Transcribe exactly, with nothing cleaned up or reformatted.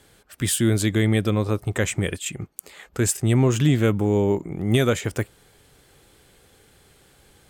wpisując jego imię do notatnika śmierci. To jest niemożliwe, bo nie da się w taki